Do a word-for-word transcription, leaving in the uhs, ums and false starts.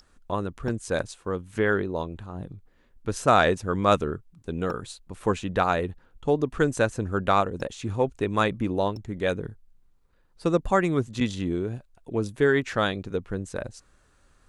on the princess for a very long time. Besides, her mother, the nurse, before she died, told the princess and her daughter that she hoped they might be long together. So the parting with Jijiu was very trying to the princess.